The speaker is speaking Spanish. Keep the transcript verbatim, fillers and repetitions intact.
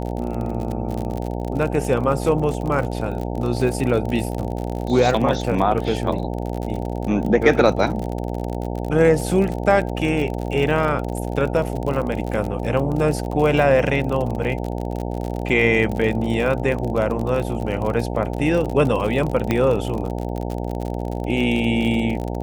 Una que se llama Somos Marshall, no sé si lo has visto. We Are Somos Marshall. Marshall. Sí. ¿De qué trata? Resulta que era, se trata de fútbol americano, era una escuela de renombre que venía de jugar uno de sus mejores partidos, bueno, habían perdido dos uno y